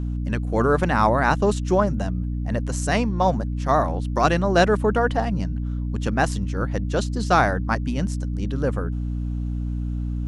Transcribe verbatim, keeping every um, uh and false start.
In a quarter of an hour Athos joined them, and at the same moment Charles brought in a letter for D'Artagnan, which a messenger had just desired might be instantly delivered.